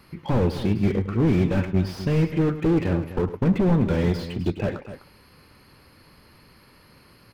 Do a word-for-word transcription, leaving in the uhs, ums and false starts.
policy, you agree that we save your data for twenty-one days to detect.